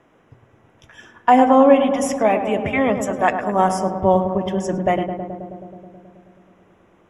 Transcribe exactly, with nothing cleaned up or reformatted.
I have already described the appearance of that colossal bulk which was embedded